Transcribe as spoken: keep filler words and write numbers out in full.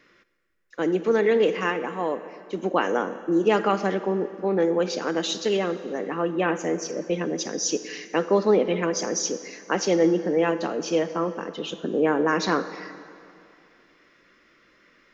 啊，你不能扔给他，然后就不管了。你一定要告诉他这功功能我想要的是这个样子的，然后一二三写的非常的详细，然后沟通也非常详细。而且呢，你可能要找一些方法，就是可能要拉上